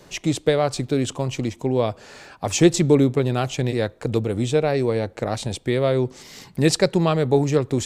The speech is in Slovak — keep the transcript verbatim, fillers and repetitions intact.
Všetky speváci, ktorí skončili školu a, a všetci boli úplne nadšení, jak dobre vyzerajú a jak krásne spievajú. Dneska tu máme bohužiaľ tú